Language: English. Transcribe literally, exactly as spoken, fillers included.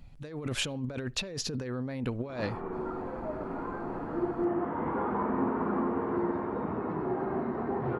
They would have shown better taste had they remained away.